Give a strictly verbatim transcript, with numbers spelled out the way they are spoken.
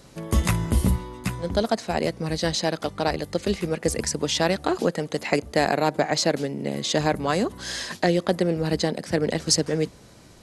انطلقت فعاليات مهرجان شارق القراءة للطفل في مركز إكسبو الشارقة وتمتد حتى الرابع عشر من شهر مايو. يقدم المهرجان أكثر من ألف وسبعمئة